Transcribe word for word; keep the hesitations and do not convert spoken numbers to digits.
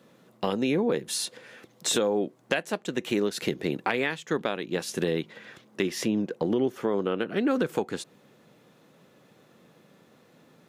on the airwaves. So that's up to the Kalix campaign. I asked her about it yesterday. They seemed a little thrown on it. I know they're focused